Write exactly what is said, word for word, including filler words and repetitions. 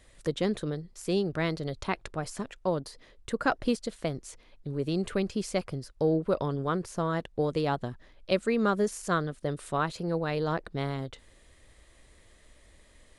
The gentleman, seeing Brandon attacked by such odds, took up his defence, and within twenty seconds all were on one side or the other, every mother's son of them fighting away like mad.